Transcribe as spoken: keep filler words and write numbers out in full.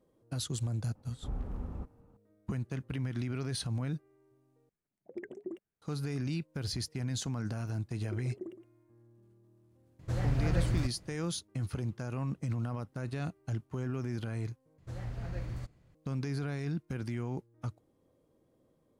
a sus mandatos. Cuenta el primer libro de Samuel. Hijos de Elí persistían en su maldad ante Yahvé. Un día los filisteos enfrentaron en una batalla al pueblo de Israel, donde Israel perdió a